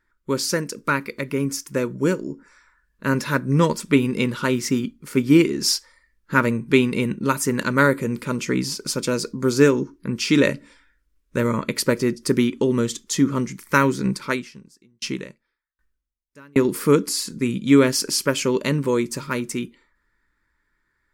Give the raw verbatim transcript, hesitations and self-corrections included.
were sent back against their will, and had not been in Haiti for years, having been in Latin American countries such as Brazil and Chile. There are expected to be almost two hundred thousand Haitians in Chile. Daniel Foote, the U S Special Envoy to Haiti,